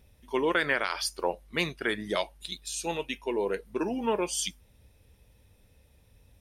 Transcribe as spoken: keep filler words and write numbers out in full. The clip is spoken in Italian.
di colore nerastro, mentre gli occhi sono di colore bruno-rossiccio.